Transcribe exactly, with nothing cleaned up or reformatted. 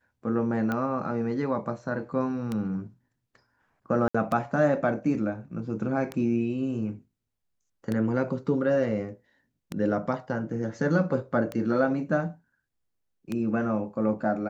Por lo menos a mí me llegó a pasar con, con lo de la pasta de partirla. Nosotros aquí tenemos la costumbre de, de la pasta antes de hacerla, pues partirla a la mitad y bueno, colocarla